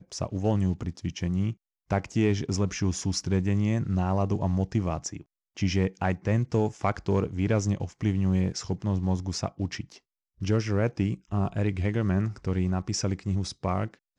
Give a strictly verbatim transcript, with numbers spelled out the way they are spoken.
sa uvoľňujú pri cvičení, taktiež zlepšujú sústredenie, náladu a motiváciu. Čiže aj tento faktor výrazne ovplyvňuje schopnosť mozgu sa učiť. Josh Ratty a Eric Hagerman, ktorí napísali knihu Spark,